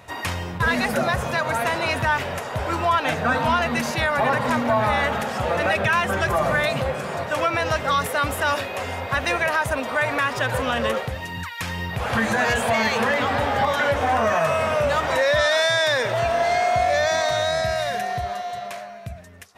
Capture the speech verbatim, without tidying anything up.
I guess the message that we're sending is that we want it. We want it this year. We're going to come prepared. And the guys looked great. The women looked awesome. So I think we're going to have some great matchups in London. Presented by Great Coconut Water.